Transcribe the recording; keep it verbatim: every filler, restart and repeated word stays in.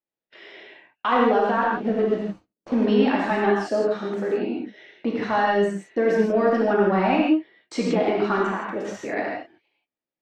I love that because it just, to me, I find that so comforting because there's more than one way to get in contact with spirit.